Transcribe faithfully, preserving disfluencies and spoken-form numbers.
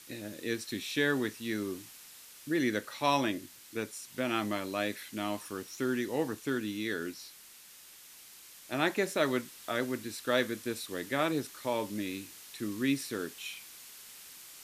uh, is to share with you really the calling that's been on my life now for thirty over thirty years. And I guess I would I would describe it this way. God has called me to research